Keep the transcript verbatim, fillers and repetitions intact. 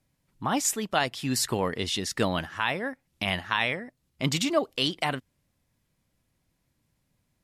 My Sleep I Q score is just going higher and higher. And did you know eight out of